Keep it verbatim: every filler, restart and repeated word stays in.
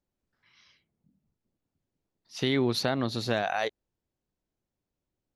Sí, gusanos, o sea, hay,